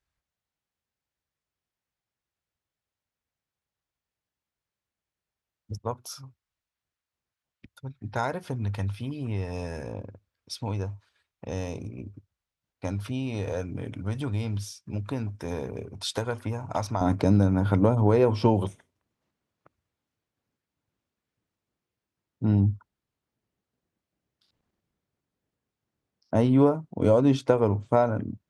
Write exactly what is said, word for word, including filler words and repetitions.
بالظبط. انت عارف ان كان في آه، اسمه ايه ده، آه، كان في آه، الفيديو جيمز ممكن ت- تشتغل فيها. اسمع عن كان ان خلوها هواية وشغل. امم. ايوه، ويقعدوا يشتغلوا فعلا.